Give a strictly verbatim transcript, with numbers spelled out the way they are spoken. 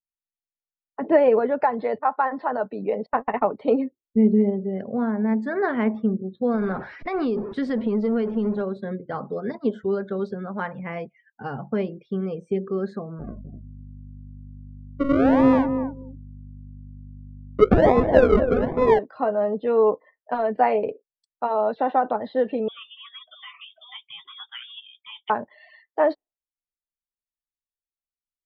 啊，对，我就感觉他翻唱的比原唱还好听。对对对，哇，那真的还挺不错的呢。那你就是平时会听周深比较多，那你除了周深的话，你还呃会听哪些歌手呢？嗯，就是可能就呃在呃刷刷短视频，但是